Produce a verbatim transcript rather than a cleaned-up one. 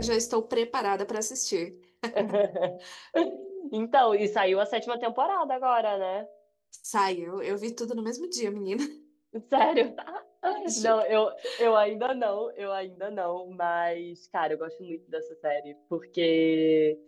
Já estou preparada para assistir. Então, e saiu a sétima temporada agora, né? Saiu, eu vi tudo no mesmo dia, menina. Sério? Não, eu, eu ainda não, eu ainda não, mas, cara, eu gosto muito dessa série, porque